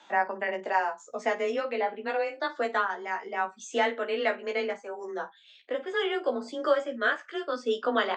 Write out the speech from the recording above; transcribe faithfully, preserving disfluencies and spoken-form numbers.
para comprar entradas. O sea, te digo que la primera venta fue ta, la, la oficial, poner la primera y la segunda. Pero después abrieron como cinco veces más, creo que conseguí como a la